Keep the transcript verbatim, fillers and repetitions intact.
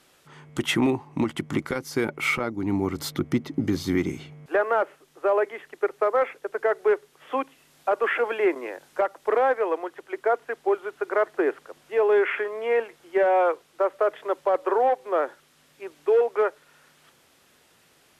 Почему мультипликация шагу не может ступить без зверей? Для нас зоологический персонаж – это как бы суть одушевления. Как правило, мультипликация пользуется гротеском. Делая шинель, я достаточно подробно и долго